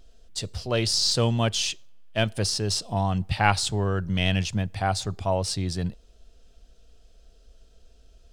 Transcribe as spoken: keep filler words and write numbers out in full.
to place so much emphasis on password management, password policies, and